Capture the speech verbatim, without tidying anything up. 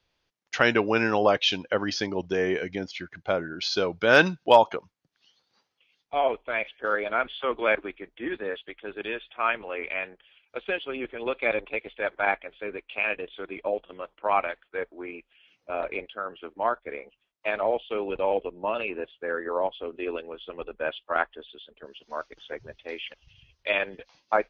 trying to win an election every single day against your competitors. So Ben, welcome. Oh, thanks, Perry. And I'm so glad we could do this because it is timely. And essentially you can look at it and take a step back and say that candidates are the ultimate product that we, uh, in terms of marketing. And also with all the money that's there, you're also dealing with some of the best practices in terms of market segmentation. And I